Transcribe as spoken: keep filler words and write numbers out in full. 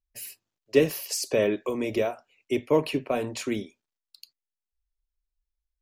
Death Spell Omega et Porcupine Tree.